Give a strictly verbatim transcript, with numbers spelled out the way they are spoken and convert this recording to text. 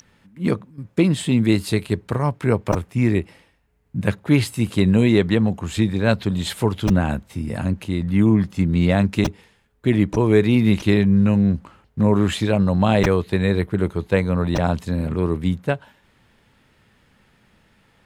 Io penso invece che proprio a partire da questi che noi abbiamo considerato gli sfortunati, anche gli ultimi, anche quelli poverini che non, non riusciranno mai a ottenere quello che ottengono gli altri nella loro vita,